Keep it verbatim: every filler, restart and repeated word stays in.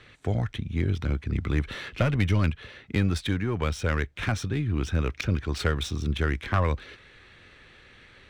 forty years now, can you believe? Glad to be joined in the studio by Sarah Cassidy, who is Head of Clinical Services, and Jerry Carroll,